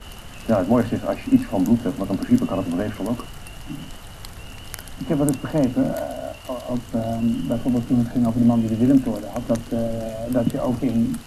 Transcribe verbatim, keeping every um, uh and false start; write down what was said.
Ja, het mooiste is als je iets van bloed hebt, want in principe kan het een weefsel ook. Ik heb wat eens begrepen, uh, ook, uh, bijvoorbeeld toen het ging over de man die de Willemtoren had, dat, uh, dat je ook in